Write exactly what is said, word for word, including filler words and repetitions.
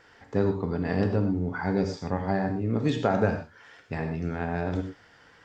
محتاجه كبني آدم، وحاجة الصراحة يعني ما فيش بعدها. يعني ما